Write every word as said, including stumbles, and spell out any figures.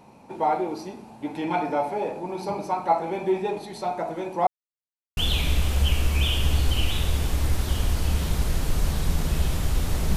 Parler aussi du climat des affaires où nous sommes cent quatre-vingt-deuxième sur cent quatre-vingt-trois.